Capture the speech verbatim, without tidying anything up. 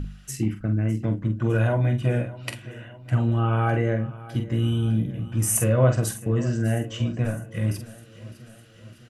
específica, né? Então, pintura realmente é, é uma área que tem pincel, essas coisas, né? Tinta é